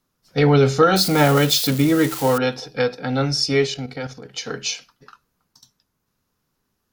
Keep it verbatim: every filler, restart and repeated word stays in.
They were the first marriage to be recorded at Annunciation Catholic Church.